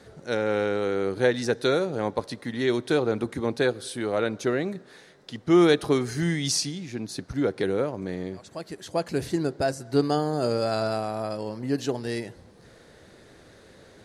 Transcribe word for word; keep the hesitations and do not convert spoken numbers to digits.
euh, réalisateur, et en particulier auteur d'un documentaire sur Alan Turing, qui peut être vu ici, je ne sais plus à quelle heure, mais... Alors, je, crois que, je crois que le film passe demain euh, à, au milieu de journée.